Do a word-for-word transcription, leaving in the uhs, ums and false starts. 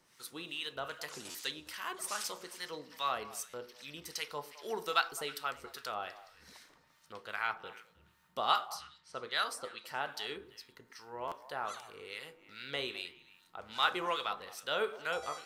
because we need another Deku Leaf. So you can slice off its little vines, but you need to take off all of them at the same time for it to die. It's not going to happen. But something else that we can do is we can drop down here. Maybe. I might be wrong about this. No, no, I'm,